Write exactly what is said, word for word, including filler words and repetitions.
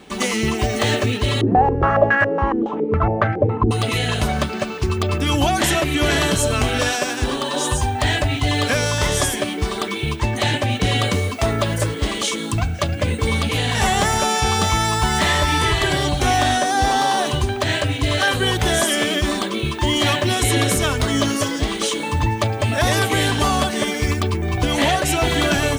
The works of your hands are blessed. Every day testimony, every day congratulations. You go hear. Every day, every day, your blessings are new. Every morning, the works of your hands.